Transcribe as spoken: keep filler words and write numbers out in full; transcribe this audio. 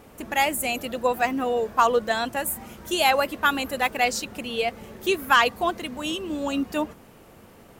presente do governo Paulo Dantas, que é o equipamento da creche Cria, que vai contribuir muito